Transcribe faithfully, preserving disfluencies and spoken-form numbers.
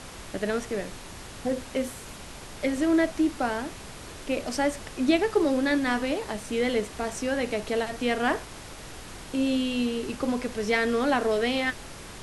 La tenemos que ver. Es, es de una tipa que, o sea, es, llega como una nave así del espacio, de que aquí a la Tierra, y, y como que pues ya, ¿no? La rodea